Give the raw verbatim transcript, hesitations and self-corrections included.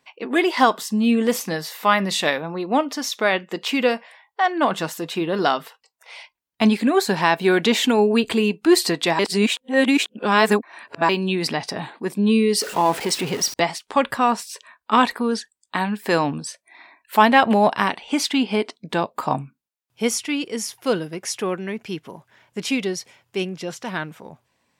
It really helps new listeners find the show, and we want to spread the Tudor, and not just the Tudor, love. And you can also have your additional weekly booster newsletter with news of History Hit's best podcasts, articles, and films. Find out more at history hit dot com. History is full of extraordinary people, the Tudors being just a handful.